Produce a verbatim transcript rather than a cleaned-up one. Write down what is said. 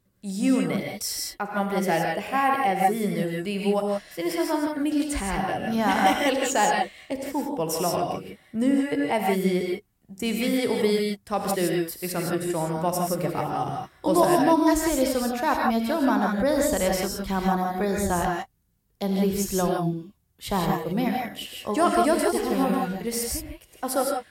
unit. Att man blir så här, det här är vi nu. Det är, vår, det är så som militären. Ja. Eller så här, ett fotbollslag. Nu är vi... Det är vi och vi tar beslut liksom, utifrån vad som funkar för alla. Och så här. Många ser det som en trap, men jag tror man embracear det så kan man embracea en livslång kärlek och marriage. Och ja, jag tror att man har respekt. Alltså,